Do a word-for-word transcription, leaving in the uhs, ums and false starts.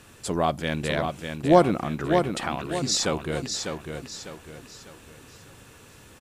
So Rob Van Dam. So Rob Van Dam. What an underrated what an talent. Underrated He's so good. He's so good. So good. So good.